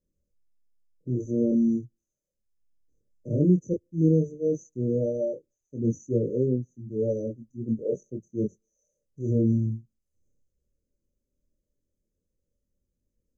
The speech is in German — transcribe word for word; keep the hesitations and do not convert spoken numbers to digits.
diesen Army-Captain oder sowas, der von der C I A, von der Regierung beauftragt wird, ähm,